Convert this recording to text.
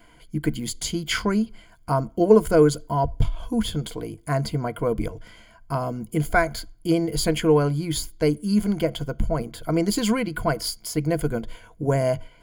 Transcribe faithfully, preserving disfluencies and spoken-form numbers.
You could use tea tree. Um, all of those are potently antimicrobial. Um, in fact, in essential oil use, they even get to the point, I mean, this is really quite significant, where